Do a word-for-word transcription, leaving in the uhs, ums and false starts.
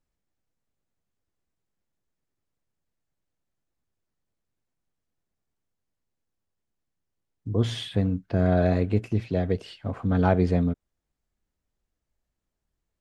بص انت جيت لي في لعبتي او في ملعبي زي ما